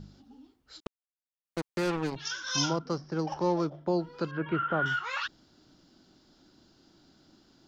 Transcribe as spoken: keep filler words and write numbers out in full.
сто первый мотострелковый полк Таджикистан.